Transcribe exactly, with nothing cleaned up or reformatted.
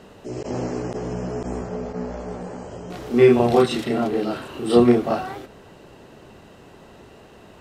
mi ma wo ci fi na be la zo mi ba